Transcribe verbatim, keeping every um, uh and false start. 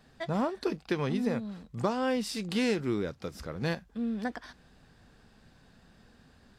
なんといっても以前、うん、バーイシゲールやったんですからね、うん、なんか